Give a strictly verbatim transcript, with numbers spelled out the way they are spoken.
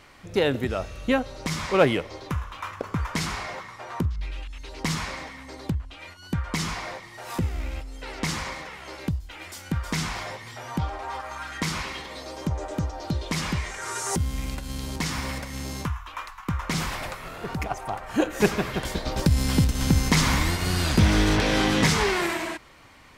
Hier entweder hier oder hier. Kaspar.